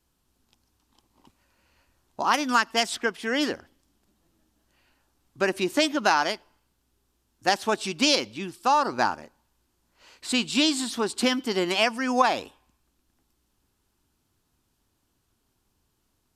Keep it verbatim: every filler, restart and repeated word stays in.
Well, I didn't like that scripture either. But if you think about it, that's what you did. You thought about it. See, Jesus was tempted in every way.